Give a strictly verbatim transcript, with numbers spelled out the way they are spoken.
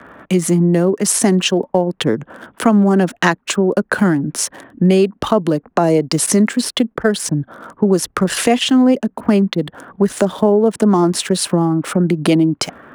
is in no essential altered from one of actual occurrence made public by a disinterested person who was professionally acquainted with the whole of the monstrous wrong from beginning to end.